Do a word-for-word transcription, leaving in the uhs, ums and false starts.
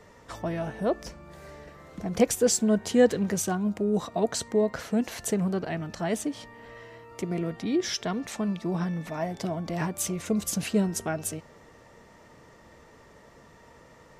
treuer Hirt. Dein Text ist notiert im Gesangbuch Augsburg fünfzehnhunderteinunddreißig. Die Melodie stammt von Johann Walter und der hat sie fünfzehnhundertvierundzwanzig